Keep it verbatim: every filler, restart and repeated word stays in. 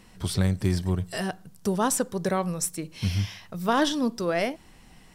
последните избори? Това са подробности. Mm-hmm. Важното е